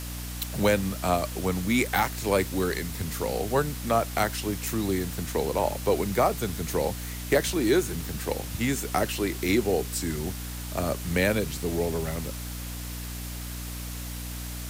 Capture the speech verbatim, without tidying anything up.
when uh, when we act like we're in control, we're not actually truly in control at all. But when God's in control, he actually is in control. He's actually able to uh, manage the world around him.